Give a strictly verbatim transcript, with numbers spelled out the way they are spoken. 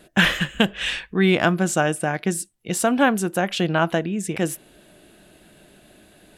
re-emphasize that, because sometimes it's actually not that easy, because